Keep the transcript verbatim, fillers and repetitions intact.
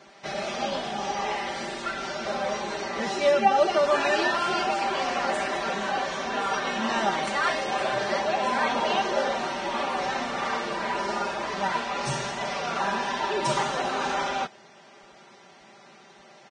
Is she a both of them in? No. Right.